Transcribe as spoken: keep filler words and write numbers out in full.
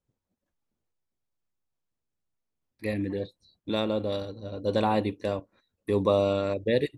جامد يا اسطى. لا لا، ده ده ده, ده العادي بتاعه، بيبقى بارد.